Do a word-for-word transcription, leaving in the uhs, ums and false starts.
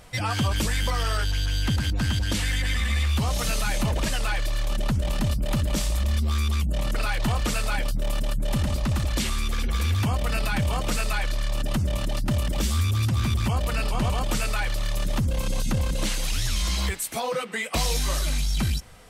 I'm a free bird. Bumping the knife, bumping the knife. Knife, bumping the knife. Bumping the knife, bumping the knife. Bumping the, bumping the knife. It's supposed to be over.